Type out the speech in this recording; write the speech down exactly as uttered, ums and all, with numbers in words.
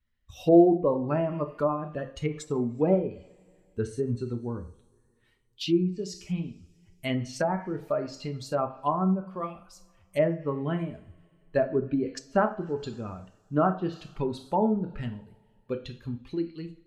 Behold the Lamb of God that takes away the sins of the world. Jesus came and sacrificed himself on the cross as the lamb that would be acceptable to God, not just to postpone the penalty, but to completely